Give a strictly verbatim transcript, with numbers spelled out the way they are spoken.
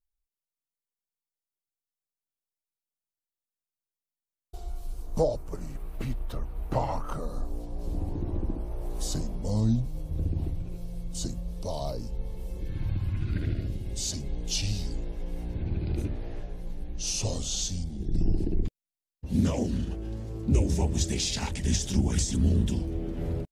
Pobre Peter Parker. Sem mãe, sem pai, sem tio, sozinho. Não, não vamos deixar que destrua esse mundo.